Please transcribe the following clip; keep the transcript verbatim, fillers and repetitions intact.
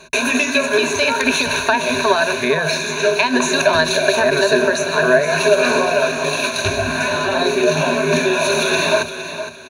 He stayed pretty quiet for a lot of people. And the suit on, just like having another person on. Right.